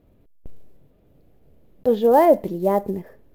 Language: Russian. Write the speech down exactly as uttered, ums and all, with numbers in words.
Пожелаю приятных.